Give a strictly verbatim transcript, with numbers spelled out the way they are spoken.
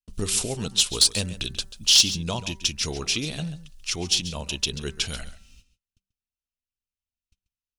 The performance was ended. She nodded to Georgie, and Georgie nodded in return.